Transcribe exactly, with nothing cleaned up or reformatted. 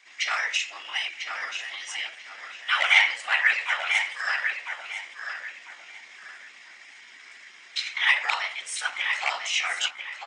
Charge. One wave. Charge. Is it? Now what happens by regular And I brought it in something called charging.